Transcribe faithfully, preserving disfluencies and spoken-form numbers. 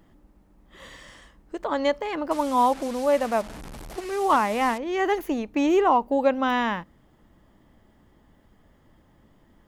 คือตอนเนี้ยเต้มันก็มาง้อกูนะเว้ยแต่แบบกูไม่ไหวอ่ะเหี้ยตั้งสี่ปีที่หลอกกูกันมา